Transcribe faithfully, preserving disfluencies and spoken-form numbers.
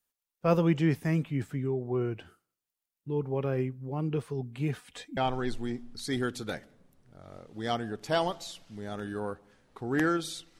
Father, we do thank you for your word. Lord, what a wonderful gift. The honorees we see here today. Uh, we honor your talents. We honor your careers.